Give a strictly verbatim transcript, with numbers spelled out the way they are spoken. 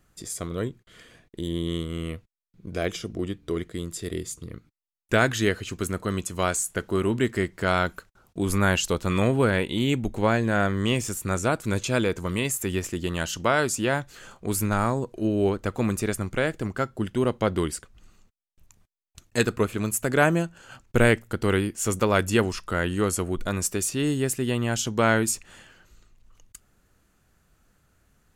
со мной, и дальше будет только интереснее. Также я хочу познакомить вас с такой рубрикой, как «Узнай что-то новое», и буквально месяц назад, в начале этого месяца, если я не ошибаюсь, я узнал о таком интересном проекте, как «Культура Подольск». Это профиль в Инстаграме, проект, который создала девушка, ее зовут Анастасия, если я не ошибаюсь.